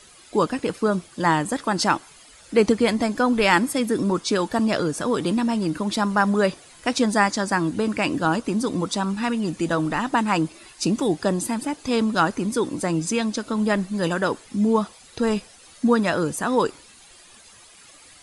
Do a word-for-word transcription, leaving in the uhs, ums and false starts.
của các địa phương là rất quan trọng. Để thực hiện thành công đề án xây dựng một triệu căn nhà ở xã hội đến năm hai nghìn không trăm ba mươi, các chuyên gia cho rằng bên cạnh gói tín dụng một trăm hai mươi nghìn tỷ đồng đã ban hành, Chính phủ cần xem xét thêm gói tín dụng dành riêng cho công nhân, người lao động mua, thuê, mua nhà ở xã hội